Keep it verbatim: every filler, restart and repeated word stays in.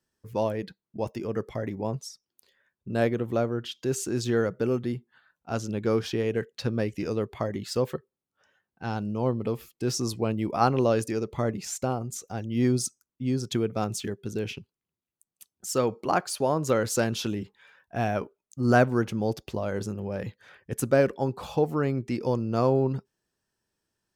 provide what the other party wants. Negative leverage, this is your ability as a negotiator to make the other party suffer. And normative, this is when you analyze the other party's stance and use use it to advance your position. So black swans are essentially uh, leverage multipliers in a way. It's about uncovering the unknown